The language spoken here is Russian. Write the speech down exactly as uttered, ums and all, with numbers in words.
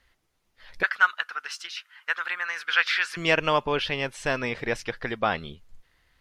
Как нам этого достичь и одновременно избежать чрезмерного повышения цены и их резких колебаний?